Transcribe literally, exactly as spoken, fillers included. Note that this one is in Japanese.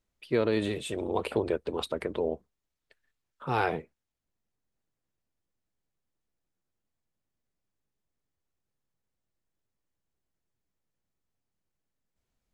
ピーアールエー 自身も巻き込んでやってましたけど、はい。